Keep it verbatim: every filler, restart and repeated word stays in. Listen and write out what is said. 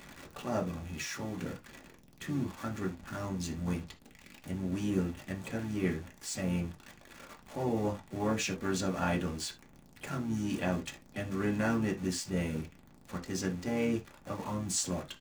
a club on his shoulder, two hundred pounds in weight, and wheeled and careered, saying, "O worshippers of idols, come ye out, and renown it this day, for 'tis a day of onslaught